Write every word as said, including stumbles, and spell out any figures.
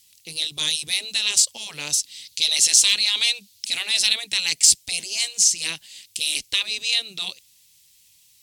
en el vaivén de las olas que necesariamente, que no necesariamente la experiencia que está viviendo